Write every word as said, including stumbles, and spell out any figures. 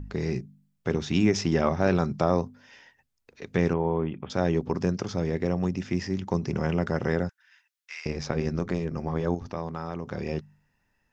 que, pero sigue, si ya vas adelantado. Eh, Pero, y- o sea, yo por dentro sabía que era muy difícil continuar en la carrera, eh, sabiendo que no me había gustado nada lo que había hecho.